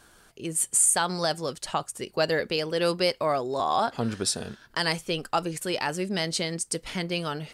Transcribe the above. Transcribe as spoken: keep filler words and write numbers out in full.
is some level of toxic, whether it be a little bit or a lot. one hundred percent. And I think obviously, as we've mentioned, depending on